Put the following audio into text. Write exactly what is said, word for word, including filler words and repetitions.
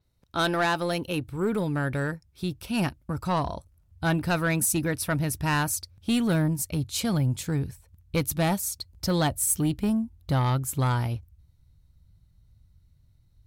Unraveling a brutal murder he can't recall. Uncovering secrets from his past, he learns a chilling truth. It's best to let sleeping dogs lie.